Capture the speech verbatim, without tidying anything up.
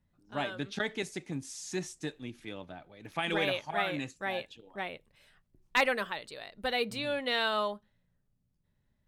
Right. Um, the trick is to consistently feel that way, to find a right, way to harness right, that right, joy. Right. I don't know how to do it, but I do know